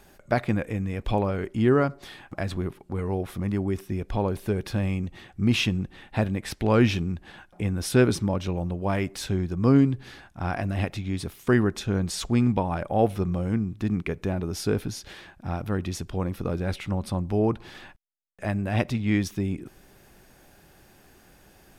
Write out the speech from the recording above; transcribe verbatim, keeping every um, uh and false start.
Back in the, in the Apollo era, as we're, we're all familiar with, the Apollo thirteen mission had an explosion in the service module on the way to the moon, uh, and they had to use a free return swing by of the moon. Didn't get down to the surface. Uh, very disappointing for those astronauts on board. And they had to use the